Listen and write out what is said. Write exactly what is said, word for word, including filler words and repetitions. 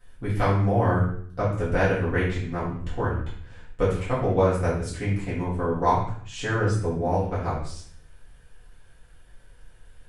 We found more up the bed of a raging mountain torrent, but the trouble was that the stream came over a rock sheer as the wall of a house.